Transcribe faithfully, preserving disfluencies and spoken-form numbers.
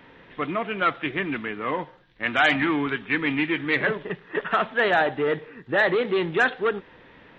But not enough to hinder me, though. And I knew that Jimmy needed me help. I'll say I did. That Indian just wouldn't...